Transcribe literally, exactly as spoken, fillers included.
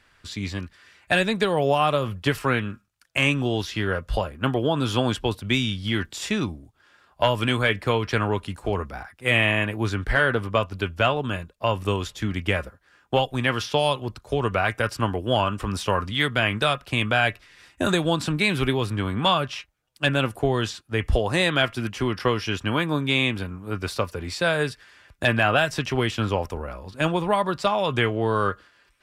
season. And I think there are a lot of different angles here at play. Number one, this is only supposed to be year two of a new head coach and a rookie quarterback. And it was imperative about the development of those two together. Well, we never saw it with the quarterback. That's number one. From the start of the year, banged up, came back. You know, they won some games, but he wasn't doing much. And then, of course, they pull him after the two atrocious New England games and the stuff that he says. And now that situation is off the rails. And with Robert Saleh, there were